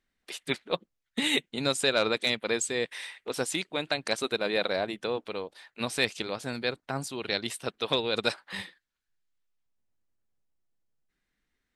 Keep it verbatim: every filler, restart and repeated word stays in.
título. Y no sé, la verdad que me parece, o sea, sí cuentan casos de la vida real y todo, pero no sé, es que lo hacen ver tan surrealista todo, ¿verdad?